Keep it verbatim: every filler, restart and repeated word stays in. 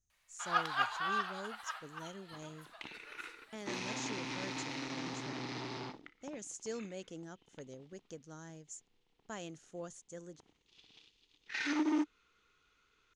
So the three rogues were led away, and unless you have heard to the contrary, they are still making up for their wicked lives by enforced diligence.